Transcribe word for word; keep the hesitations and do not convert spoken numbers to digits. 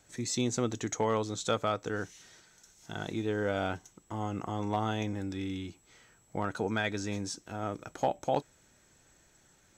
if you've seen some of the tutorials and stuff out there, uh, either uh, on online in the or in a couple magazines, uh, Paul, Paul